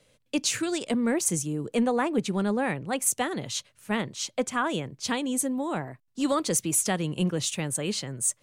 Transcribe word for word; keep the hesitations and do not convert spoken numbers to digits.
It truly immerses you in the language you want to learn, like Spanish, French, Italian, Chinese, and more. You won't just be studying English translations.